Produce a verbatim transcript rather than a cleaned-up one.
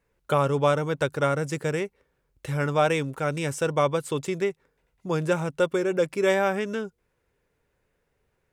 कारोबार में तक़रार जे करे थियण वारे इम्कानी असर बाबति सोचींदे मुंहिंजा हथ पेर ॾकी रहिया आहिनि।